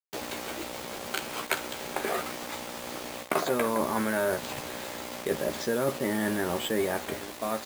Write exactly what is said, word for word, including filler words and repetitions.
So I'm gonna get that set up and then I'll show you after the box.